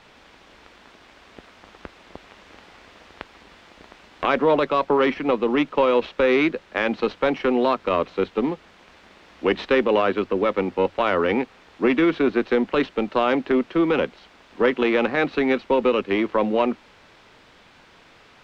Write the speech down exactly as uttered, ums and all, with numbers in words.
Hydraulic operation of the recoil spade and suspension lockout system, which stabilizes the weapon for firing, reduces its emplacement time to two minutes, greatly enhancing its mobility from one